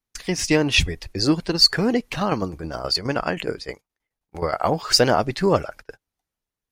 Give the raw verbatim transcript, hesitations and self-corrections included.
Christian Schmidt besuchte das König-Karlmann-Gymnasium in Altötting, wo er auch sein Abitur erlangte.